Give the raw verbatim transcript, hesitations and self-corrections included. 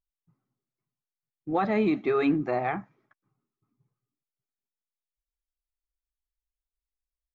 What are you doing there?